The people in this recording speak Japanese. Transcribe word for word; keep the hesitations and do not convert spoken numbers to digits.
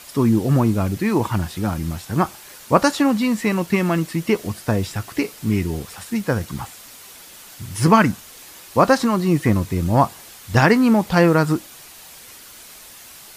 という思いがあるというお話がありましたが、私の人生のテーマについてお伝えしたくてメールをさせていただきます。ズバリ、私の人生のテーマは誰にも頼らず